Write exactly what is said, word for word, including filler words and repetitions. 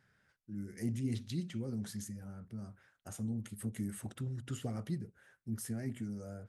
le A D H D, tu vois, donc c'est c'est un peu un, un syndrome qu'il faut que, faut que tout, tout soit rapide. Donc c'est vrai que euh,